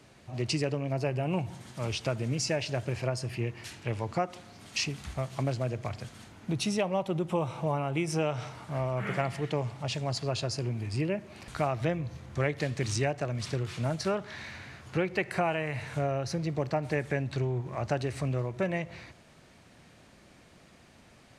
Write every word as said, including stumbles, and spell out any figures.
Decizia domnului Nazaire de a nu își da demisia și de a prefera să fie revocat și a mers mai departe. Decizia am luat-o după o analiză pe care am făcut-o, așa cum am spus, la șase luni de zile, că avem proiecte întârziate la Ministerul Finanțelor, proiecte care uh, sunt importante pentru atragerea fonduri europene,